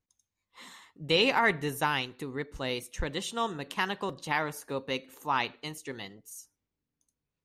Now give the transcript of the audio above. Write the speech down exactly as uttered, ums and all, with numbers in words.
They are designed to replace traditional mechanical gyroscopic flight instruments.